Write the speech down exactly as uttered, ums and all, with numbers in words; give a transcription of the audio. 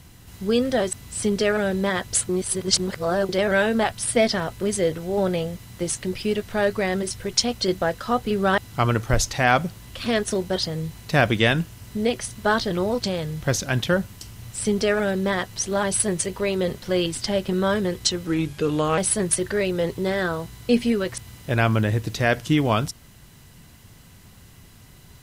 Windows, Sendero Maps, Sendero Maps Setup Wizard. Warning, this computer program is protected by copyright. I'm going to press Tab. Cancel button. Tab again. Next button, Alt N. Press Enter. Sendero Maps License Agreement. Please take a moment to read the license agreement now. If you ex- And I'm going to hit the Tab key once.